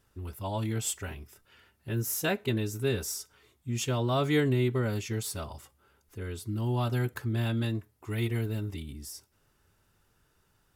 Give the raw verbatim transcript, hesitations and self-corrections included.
with all your strength. And second is this, you shall love your neighbor as yourself. There is no other commandment greater than these.